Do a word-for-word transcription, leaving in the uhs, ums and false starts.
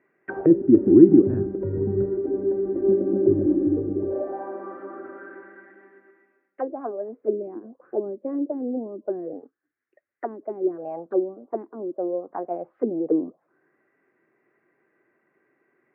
エスビーエス Radio App。大家好，我是思良，我现在在墨尔本，大概两年多，在澳洲大概四年多。